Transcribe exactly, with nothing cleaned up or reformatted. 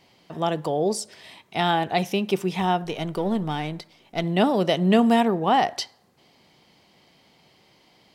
a lot of goals. And I think if we have the end goal in mind and know that no matter what,